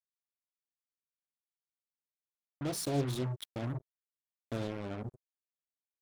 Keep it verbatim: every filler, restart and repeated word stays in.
بس اه بالظبط فاهم. آه،